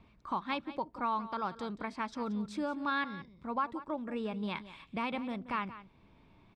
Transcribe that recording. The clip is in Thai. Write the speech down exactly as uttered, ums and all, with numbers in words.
ขอให้ผู้ปกครองตลอดจนประชาชนเชื่อมั่นเพราะว่าทุกโรงเรียนเนี่ยได้ดำเนินการ